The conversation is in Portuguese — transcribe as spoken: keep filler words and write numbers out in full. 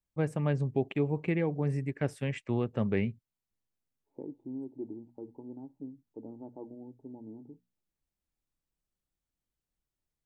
conversar mais um pouquinho. Eu vou querer algumas indicações tuas também. Certinho, meu querido. A gente pode combinar sim. Podemos marcar algum outro momento.